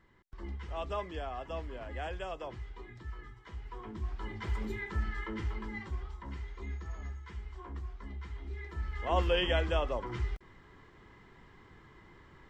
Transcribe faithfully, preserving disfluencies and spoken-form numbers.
Adam ya, adam ya. Geldi adam. Vallahi geldi adam.